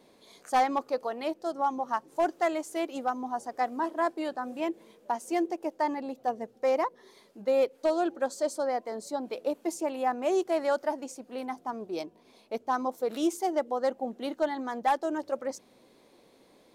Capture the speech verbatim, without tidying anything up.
Sabemos que con esto vamos a fortalecer y vamos a sacar más rápido también pacientes que están en listas de espera de todo el proceso de atención de especialidad médica y de otras disciplinas también. Estamos felices de poder cumplir con el mandato de nuestro presidente.